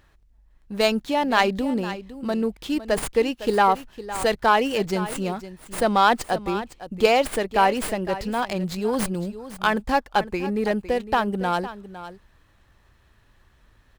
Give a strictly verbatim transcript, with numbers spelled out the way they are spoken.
ਵੈਂਕਈਆ ਨਾਇਡੂ ਨੇ ਮਨੁੱਖੀ ਤਸਕਰੀ ਖ਼ਿਲਾਫ਼ ਸਰਕਾਰੀ ਏਜੰਸੀਆਂ, ਸਮਾਜ ਅਤੇ ਗ਼ੈਰ ਸਰਕਾਰੀ ਸੰਗਠਨਾਂ ਐੱਨਜੀਓਜ਼ ਨੂੰ ਅਣਥੱਕ ਅਤੇ ਨਿਰੰਤਰ ਢੰਗ ਨਾਲ